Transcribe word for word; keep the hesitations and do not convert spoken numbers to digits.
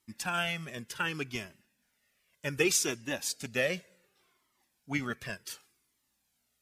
time and time again. And they said this, today, we repent.